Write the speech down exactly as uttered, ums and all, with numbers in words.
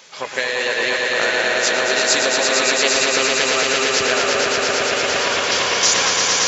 Jorge, ya te digo, eh, si no hubiese sido por lo que